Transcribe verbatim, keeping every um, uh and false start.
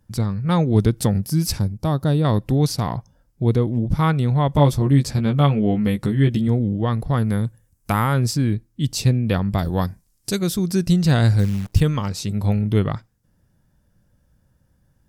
这样，那我的总资产大概要有多少，我的 百分之五 年化报酬率才能让我每个月领有五万块呢？答案是一千两百万。这个数字听起来很天马行空，对吧？